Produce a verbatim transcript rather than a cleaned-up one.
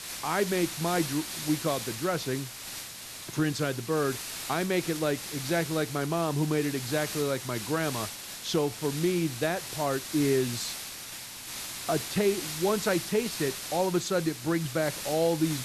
I make my, we call it the dressing for inside the bird. I make it like exactly like my mom, who made it exactly like my grandma. So for me, that part is a taste. Once I taste it, all of a sudden it brings back all these